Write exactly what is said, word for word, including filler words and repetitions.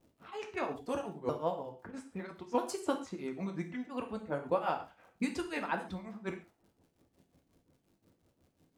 할 게 없더라고요. 그래서 제가 또 서치 서치 뭔가 느낌적으로 본 결과 유튜브에 많은 동영상들을